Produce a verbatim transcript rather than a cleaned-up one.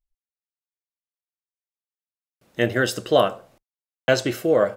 And here's the plot. As before,